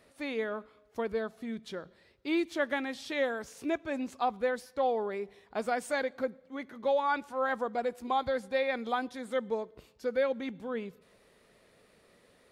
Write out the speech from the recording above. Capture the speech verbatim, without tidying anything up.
fear for their future. Each are going to share snippets of their story. As I said, it could we could go on forever, but it's Mother's Day and lunches are booked, so they'll be brief.